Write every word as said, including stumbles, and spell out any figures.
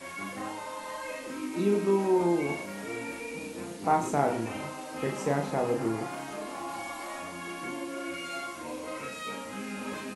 E o do passado, mano? O que, é que você achava do...